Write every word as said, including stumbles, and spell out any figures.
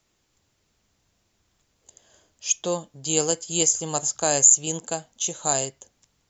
что делать если морская свинка чихает